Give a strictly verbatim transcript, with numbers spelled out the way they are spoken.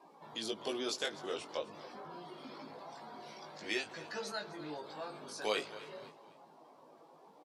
И за първия сняг тогава ще падне. Вие? Какъв знак би било това? Кой?